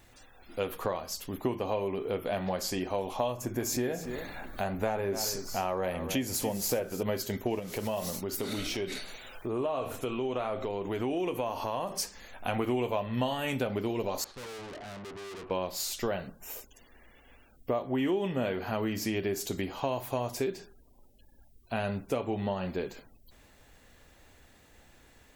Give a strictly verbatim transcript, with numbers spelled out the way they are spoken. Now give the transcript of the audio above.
of Christ. We've called the whole of M Y C Wholehearted this year, and that is our aim. Jesus once said that the most important commandment was that we should love the Lord our God with all of our heart, and with all of our mind, and with all of our soul, and with all of our strength. But we all know how easy it is to be half-hearted and double-minded.